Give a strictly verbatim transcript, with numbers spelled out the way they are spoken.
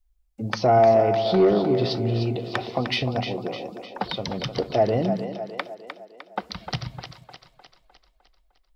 Inside here, we just need a function that will go. So I'm going to put that in.